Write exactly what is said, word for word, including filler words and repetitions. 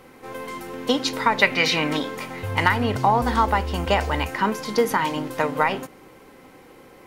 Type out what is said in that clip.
Each project is unique, and I need all the help I can get when it comes to designing the right